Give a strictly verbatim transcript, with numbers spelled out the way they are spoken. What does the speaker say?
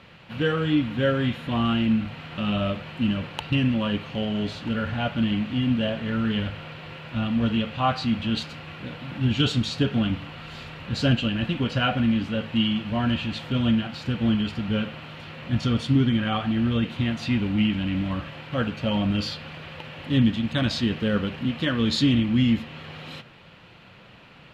very, very fine, uh, you know, pin-like holes that are happening in that area um, where the epoxy just, there's just some stippling, essentially. And I think what's happening is that the varnish is filling that stippling just a bit, and so it's smoothing it out, and you really can't see the weave anymore. Hard to tell on this image. You can kind of see it there, but you can't really see any weave.